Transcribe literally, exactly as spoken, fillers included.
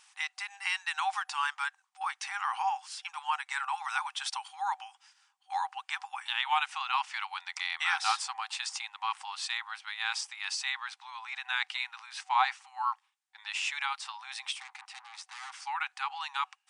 It didn't end in overtime, but boy, Taylor Hall seemed to want to get it over. That was just a horrible, horrible giveaway. Yeah, he wanted Philadelphia to win the game, yes. uh, not so much his team, the Buffalo Sabres. But yes, the uh, Sabres blew a lead in that game to lose five four in this shootout, so the losing streak continues there. Florida doubling up